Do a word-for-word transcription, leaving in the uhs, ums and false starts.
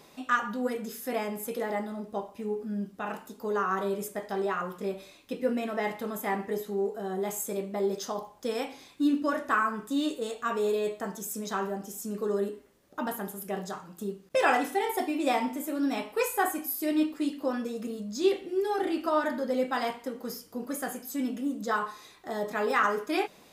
Ha due differenze che la rendono un po' più mh, particolare rispetto alle altre, che più o meno vertono sempre sull'essere uh, belle ciotte, importanti e avere tantissimi cialdi, tantissimi colori abbastanza sgargianti. Però la differenza più evidente secondo me è questa sezione qui con dei grigi. Non ricordo delle palette con questa sezione grigia eh, tra le altre.